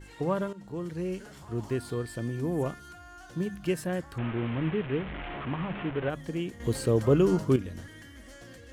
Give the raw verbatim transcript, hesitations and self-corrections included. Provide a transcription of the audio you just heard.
ᱳᱣᱟᱨᱟᱝᱜᱚᱞ ᱨᱮ ᱨᱩᱫᱨᱮᱥᱣᱚᱨ ᱥᱟᱢᱤᱭᱟᱜ ᱢᱤᱫ ᱜᱮᱥᱟᱭ ᱛᱷᱩᱢᱵᱩ ᱢᱚᱱᱫᱤᱨ ᱨᱮ ᱢᱚᱦᱟᱥᱤᱵᱨᱟᱛᱨᱤ ᱩᱛᱥᱚᱵ ᱵᱟᱞᱩ ᱦᱩᱭ ᱞᱮᱱᱟ ᱾